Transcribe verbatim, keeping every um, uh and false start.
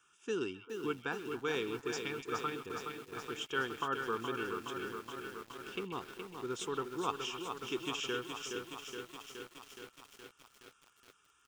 Philly, who had backed away with his hands behind him after staring hard for a minute or two, came up with a sort of rush to get his share of food.